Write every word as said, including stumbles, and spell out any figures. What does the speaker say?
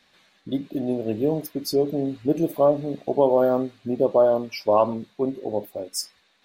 Liegt in den Regierungsbezirken Mittelfranken, Oberbayern, Niederbayern, Schwaben und Oberpfalz.